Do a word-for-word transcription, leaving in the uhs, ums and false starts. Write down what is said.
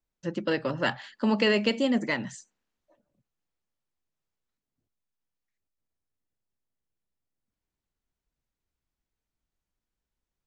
ese tipo de cosas. O sea, como que de qué tienes ganas.